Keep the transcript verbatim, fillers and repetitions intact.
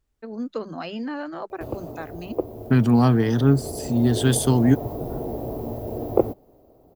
Pregunto, ¿no hay nada nuevo para contarme? Pero a ver, si eso es obvio.